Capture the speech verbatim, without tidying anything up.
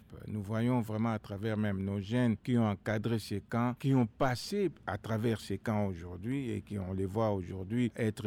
Nous voyons vraiment à travers même nos jeunes qui ont encadré ces camps, qui ont passé à travers ces camps aujourd'hui et qui, on les voit aujourd'hui, être